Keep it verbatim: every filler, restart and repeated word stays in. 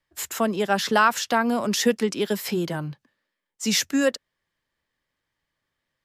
von ihrer Schlafstange und schüttelt ihre Federn. Sie spürt